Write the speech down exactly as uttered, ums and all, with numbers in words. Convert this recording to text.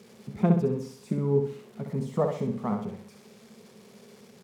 repentance to a construction project.